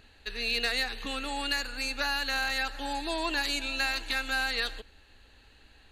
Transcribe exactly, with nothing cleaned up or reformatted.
الذين يأكلون الربا لا يقومون إلا كما يقوم